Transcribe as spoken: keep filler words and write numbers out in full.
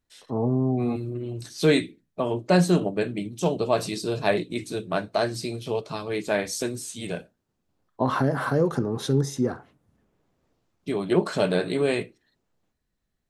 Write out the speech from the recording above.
哦，嗯，所以哦，但是我们民众的话，其实还一直蛮担心说它会在升息的。哦，还还有可能升息啊？有有可能，因为